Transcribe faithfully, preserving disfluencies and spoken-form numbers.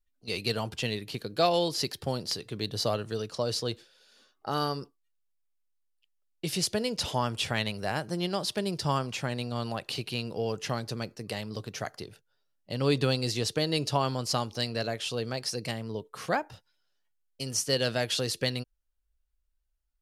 yeah, you get an opportunity to kick a goal, six points. It could be decided really closely. Um, if you're spending time training that, then you're not spending time training on like kicking or trying to make the game look attractive. And all you're doing is you're spending time on something that actually makes the game look crap instead of actually spending